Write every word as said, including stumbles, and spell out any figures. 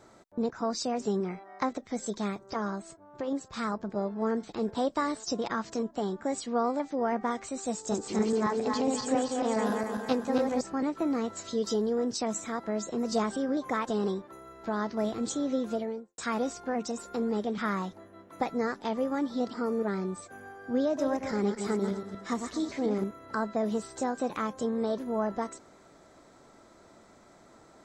Nicole Scherzinger, of the Pussycat Dolls, brings palpable warmth and pathos to the often thankless role of Warbucks' assistant son love interest Grace Darrow, and delivers one of the night's few genuine showstoppers in the jazzy We Got Annie. Broadway and T V veterans Titus Burgess and Megan High. But not everyone hit home runs. We adore Connick's honey, husky croon, although his stilted acting made Warbucks